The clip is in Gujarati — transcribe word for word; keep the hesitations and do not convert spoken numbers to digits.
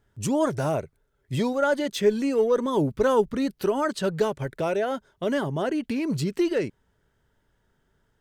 જોરદાર! યુવરાજે છેલ્લી ઓવરમાં ઉપરાઉપરી ત્રણ છગ્ગા ફટકાર્યા અને અમારી ટીમ જીતી ગઈ.